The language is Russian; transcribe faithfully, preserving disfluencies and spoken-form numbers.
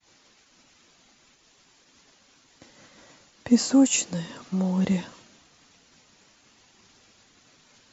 песочное море